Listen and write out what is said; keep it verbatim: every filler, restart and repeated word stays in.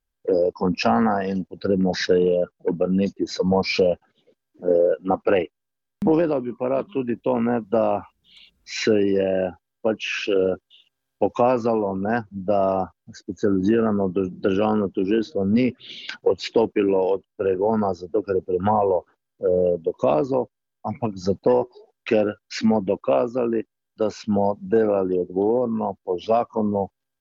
končana in potrebno se je obrniti samo še naprej. Povedal bi pa rad tudi to, ne, da se je pač pokazalo, ne, da specializirano državno tožilstvo ni odstopilo od pregona, zato ker je premalo dokazov, ampak zato, ker smo dokazali, da smo delali odgovorno po zakonu